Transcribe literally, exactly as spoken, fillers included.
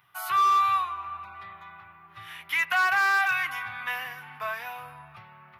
기다려